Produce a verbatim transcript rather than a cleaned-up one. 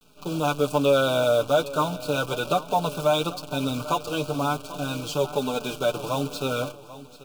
We hebben van de buitenkant hebben de dakpannen verwijderd en een gat erin gemaakt. En zo konden we dus bij de brand uh,